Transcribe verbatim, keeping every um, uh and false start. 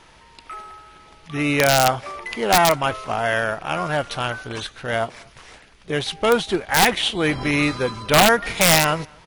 The, uh, get out of my fire. I don't have time for this crap. They're supposed to actually be the dark hands